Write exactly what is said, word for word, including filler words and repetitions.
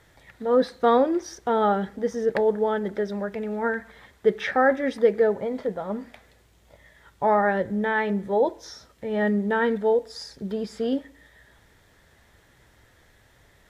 Most phones, uh, this is an old one that doesn't work anymore. The chargers that go into them are nine volts and nine volts D C.